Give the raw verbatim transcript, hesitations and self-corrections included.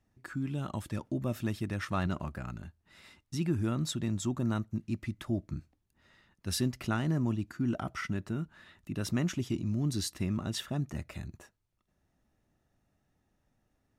Moleküle auf der Oberfläche der Schweineorgane. Sie gehören zu den sogenannten Epitopen. Das sind kleine Molekülabschnitte, die das menschliche Immunsystem als fremd erkennt.